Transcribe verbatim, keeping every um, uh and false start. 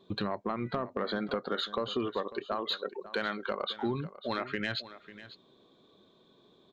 L'última planta presenta tres cossos verticals que contenen cadascun una finestra.